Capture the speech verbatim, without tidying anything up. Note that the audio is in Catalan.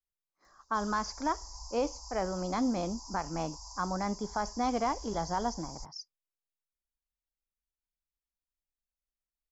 El mascle és predominantment vermell, amb un antifaç negre i les ales negres.